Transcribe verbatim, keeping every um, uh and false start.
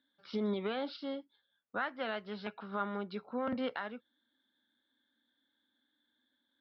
Abakinnyi benshi bagerageje kuva mu gikundi ariko